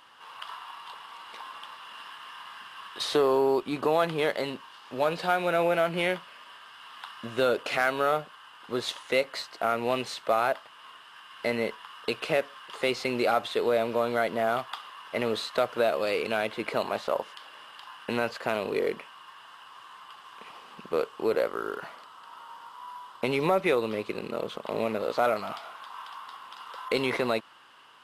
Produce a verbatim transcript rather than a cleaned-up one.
So you go on here, and one time when I went on here, the camera was fixed on one spot, and it it kept facing the opposite way I'm going right now, and it was stuck that way, and I had to kill myself, and that's kind of weird, but whatever. And you might be able to make it in those, on one of those, I don't know. And you can like